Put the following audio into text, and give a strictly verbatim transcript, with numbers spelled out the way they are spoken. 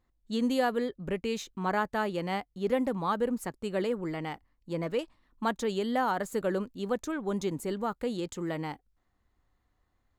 இந்தியாவில் பிரிட்டிஷ், மராத்தா என இரண்டு மாபெரும் சக்திகளே உள்ளன, எனவே மற்ற எல்லா அரசுகளும் இவற்றுள் ஒன்றின் செல்வாக்கை ஏற்றுள்ளன.